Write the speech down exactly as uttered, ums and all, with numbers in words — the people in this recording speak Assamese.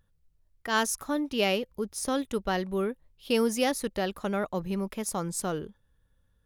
কাঁচখন তিয়াই উচ্ছল টোপালবোৰ সেউজীয়া চোতালখনৰ অভিমুখে চঞ্চল